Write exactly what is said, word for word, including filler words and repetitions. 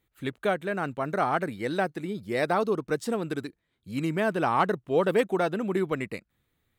ஃபிளிப்கார்ட்ல நான் பண்ற ஆர்டர் எல்லாத்துலயும் ஏதாவது ஒரு பிரச்சனை வந்துருது, இனிமே அதுல ஆர்டர் போடவே கூடாதுன்னு முடிவு பண்ணிட்டேன்.